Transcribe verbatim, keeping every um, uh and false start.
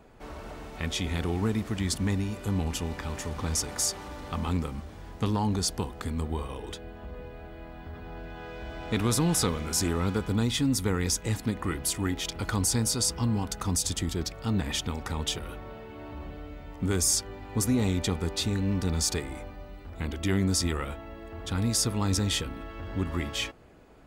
And she had already produced many immortal cultural classics, among them the longest book in the world. It was also in this era that the nation's various ethnic groups reached a consensus on what constituted a national culture. This was the age of the Qing dynasty, and during this era, Chinese civilization would reach